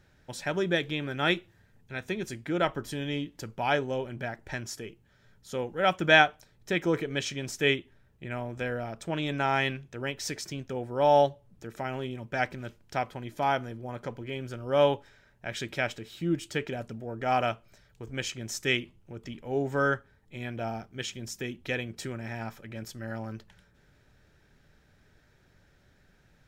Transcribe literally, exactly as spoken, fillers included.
Most heavily bet game of the night, and I think it's a good opportunity to buy low and back Penn State. So right off the bat, take a look at Michigan State. You know, they're uh, twenty and nine. They're ranked sixteenth overall. They're finally, you know, back in the top twenty-five, and they've won a couple games in a row. Actually cashed a huge ticket at the Borgata with Michigan State with the over, and uh, Michigan State getting two and a half against Maryland.